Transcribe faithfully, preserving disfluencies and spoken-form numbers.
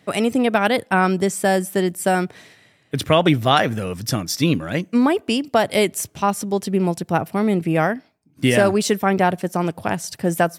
anything about it. Um, this says that it's... Um, it's probably Vive, though, if it's on Steam, right? Might be, but it's possible to be multi-platform in V R. Yeah. So we should find out if it's on the Quest, because that's